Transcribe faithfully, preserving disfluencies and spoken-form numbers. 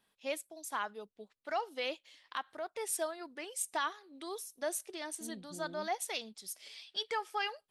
responsável por prover a proteção e o bem-estar dos, das crianças e dos Uhum. adolescentes. Então, foi um